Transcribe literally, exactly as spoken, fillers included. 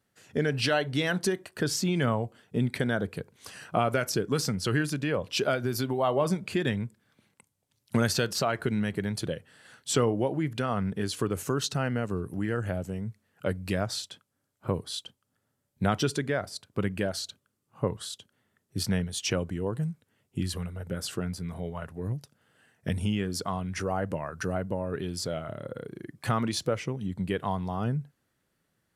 in a gigantic casino in Connecticut. Uh, that's it. Listen, so here's the deal. Uh, this is, I wasn't kidding when I said Cy couldn't make it in today. So what we've done is, for the first time ever, we are having a guest host. Not just a guest, but a guest host. His name is Chelby Organ. He's one of my best friends in the whole wide world. And he is on Dry Bar. Dry Bar is a comedy special you can get online.